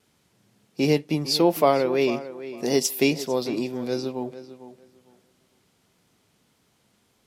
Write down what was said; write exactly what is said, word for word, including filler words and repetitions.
He had been so far away that his face wasn't even visible.